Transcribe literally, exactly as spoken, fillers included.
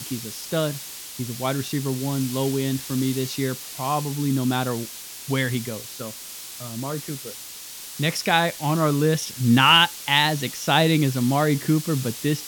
He's a stud. He's a wide receiver one, low end for me this year, probably no matter where he goes. So, uh, Amari Cooper. Next guy on our list, not as exciting as Amari Cooper, but this